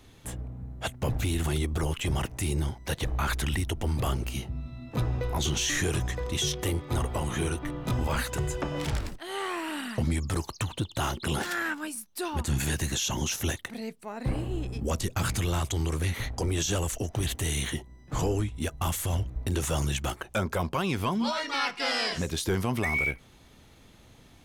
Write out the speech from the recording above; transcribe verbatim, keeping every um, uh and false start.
Het papier van je broodje Martino dat je achterliet op een bankje. Als een schurk die stinkt naar augurk, wacht het. Ah. Om je broek toe te takelen. Ah, wat is dat? Met een vettige sausvlek. Preparé. Wat je achterlaat onderweg, kom je zelf ook weer tegen. Gooi je afval in de vuilnisbak. Een campagne van... Mooimakers! Met de steun van Vlaanderen.